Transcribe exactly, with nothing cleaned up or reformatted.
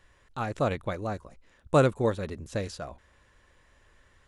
I thought it quite likely, but of course I didn't say so.